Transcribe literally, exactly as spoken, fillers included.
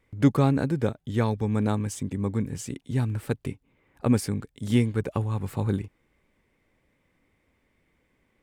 ꯗꯨꯀꯥꯟ ꯑꯗꯨꯗ ꯌꯥꯎꯕ ꯃꯅꯥ-ꯃꯁꯤꯡꯒꯤ ꯃꯒꯨꯟ ꯑꯁꯤ ꯌꯥꯝꯅ ꯐꯠꯇꯦ ꯑꯃꯁꯨꯡ ꯌꯦꯡꯕꯗ ꯑꯋꯥꯕ ꯐꯥꯎꯍꯜꯂꯤ꯫